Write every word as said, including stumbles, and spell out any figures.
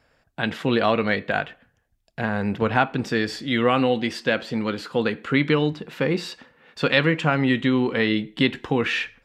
and fully automate that. And what happens is you run all these steps in what is called a pre-build phase. So every time you do a git push